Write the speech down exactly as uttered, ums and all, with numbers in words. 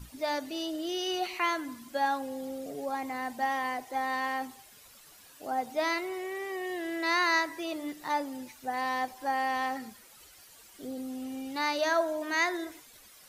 به حبا ونباتا وجنات ألفافا إن يوم